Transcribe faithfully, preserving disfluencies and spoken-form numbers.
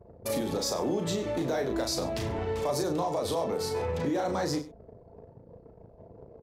Desafios da saúde e da educação. Fazer novas obras, criar mais